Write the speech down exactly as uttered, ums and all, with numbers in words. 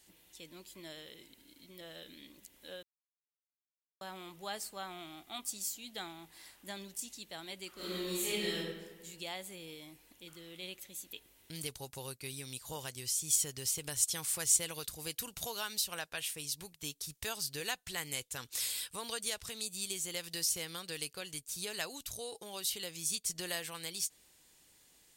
qui est donc une, une euh, soit en bois, soit en, en tissu, d'un, d'un outil qui permet d'économiser le, du gaz et, et de l'électricité. Des propos recueillis au micro Radio six de Sébastien Foissel. Retrouvez tout le programme sur la page Facebook des Keepers de la Planète. Vendredi après-midi, les élèves de C M un de l'école des Tilleuls à Outreau ont reçu la visite de la journaliste